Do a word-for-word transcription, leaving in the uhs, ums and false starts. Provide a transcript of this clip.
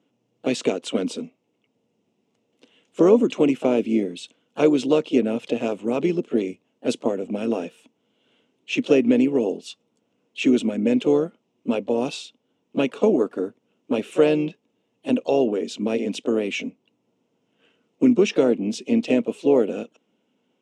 by Scott Swenson. For over twenty-five years, I was lucky enough to have Robbie Lepre as part of my life. She played many roles. She was my mentor, my boss, my coworker, my friend, and always my inspiration. When Busch Gardens in Tampa, Florida,